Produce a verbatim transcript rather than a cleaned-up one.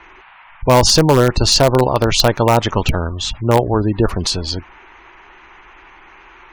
While similar to several other psychological terms, noteworthy differences